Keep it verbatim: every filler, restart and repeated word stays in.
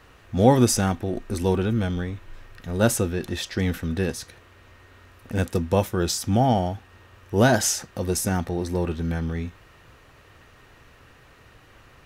More of the sample is loaded in memory and less of it is streamed from disk. And if the buffer is small, less of the sample is loaded in memory